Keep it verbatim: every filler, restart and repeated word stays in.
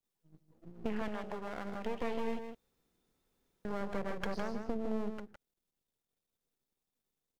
ihanagura amarira ye, ntiwagaragara nk'umwuka.